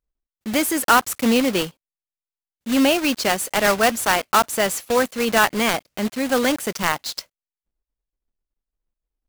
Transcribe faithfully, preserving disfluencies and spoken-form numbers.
This is Ops Community. You may reach us at our website ops s forty-three dot net and through the links attached.